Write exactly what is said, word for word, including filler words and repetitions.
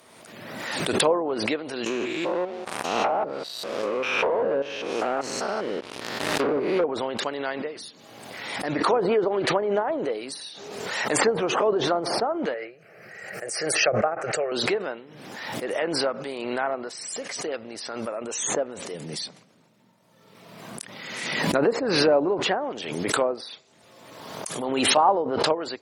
The Torah was given to the Jews. It was only twenty-nine days. And because he is only twenty-nine days, and since Rosh Chodesh is on Sunday, and since Shabbat the Torah is given, it ends up being not on the sixth day of Nisan, but on the seventh day of Nisan. Now this is a little challenging, because when we follow the Torah's